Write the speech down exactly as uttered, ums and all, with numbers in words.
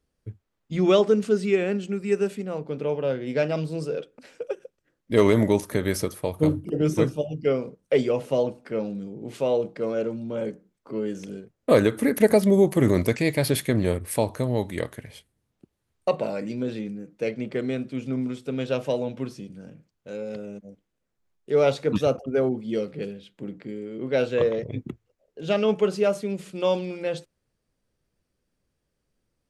E o Elton fazia anos no dia da final contra o Braga e ganhámos um zero. Eu lembro gol de cabeça de Gol Falcão. de cabeça de Foi? Falcão. Aí, ó Falcão, meu. O Falcão era uma coisa. Olha, por, por acaso uma boa pergunta. Quem é que achas que é melhor, o Falcão ou o Gyökeres? Opa, olha, imagina. Tecnicamente os números também já falam por si, não é? Ah, eu acho que apesar de tudo é o Gyökeres, porque o gajo é. Ok. Já não parecia assim um fenómeno nesta